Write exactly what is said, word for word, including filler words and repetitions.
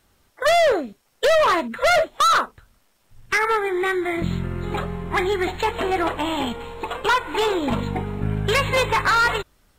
Hey, you are a good pup! Elmo remembers when he was just a little egg, like these, listening to all the